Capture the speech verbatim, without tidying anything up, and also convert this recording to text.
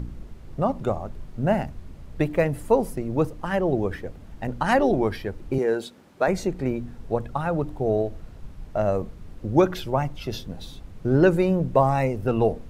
not God, man, became filthy with idol worship. And idol worship is basically what I would call uh, works righteousness, living by the law.